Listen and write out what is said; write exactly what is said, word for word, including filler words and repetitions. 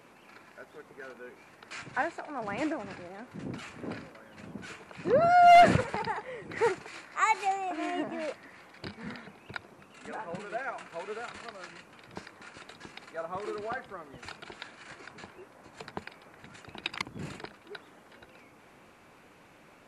That's what you gotta do. I just don't want to land on it, you know? I didn't even do it. You gotta hold it out. Hold it out in front of you. You gotta hold it away from you.